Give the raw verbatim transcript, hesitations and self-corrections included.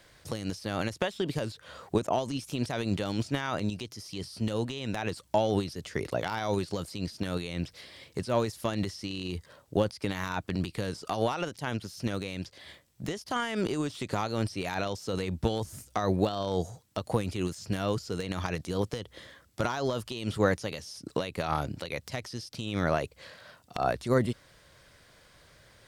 play in the snow, and especially because with all these teams having domes now and you get to see a snow game, that is always a treat. Like, I always love seeing snow games. It's always fun to see what's going to happen, because a lot of the times with snow games, this time it was Chicago and Seattle, so they both are well acquainted with snow, so they know how to deal with it. But I love games where it's like a like um like a Texas team or like uh Georgia.